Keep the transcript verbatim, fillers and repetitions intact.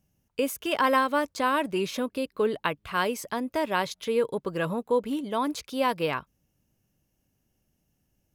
इसके अलावा चार देशों के कुल अट्ठाईस अंतर्राष्ट्रीय उपग्रहों को भी लॉन्च किया गया।